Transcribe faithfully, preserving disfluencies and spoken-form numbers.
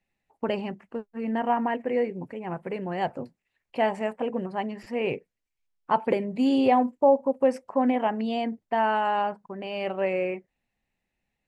Por ejemplo, pues hay una rama del periodismo que se llama periodismo de datos, que hace hasta algunos años se aprendía un poco pues con herramientas, con R,